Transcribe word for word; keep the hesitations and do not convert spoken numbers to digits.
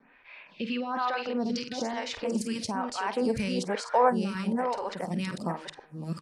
If you are struggling with addiction, please reach out to a therapist or online and talk to an alcohol.